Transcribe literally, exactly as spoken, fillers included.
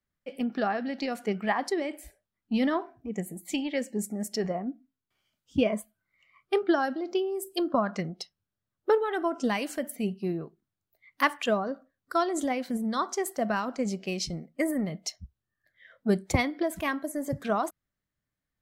The employability of their graduates, you know, it is a serious business to them. Yes, employability is important. But what about life at C Q U? After all, college life is not just about education, isn't it? With ten plus campuses across,